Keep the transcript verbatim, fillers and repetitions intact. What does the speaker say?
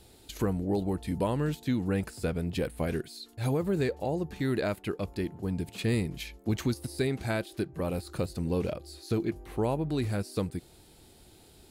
from World War Two bombers to rank seven jet fighters. However, they all appeared after update Wind of Change, which was the same patch that brought us custom loadouts, so it probably has something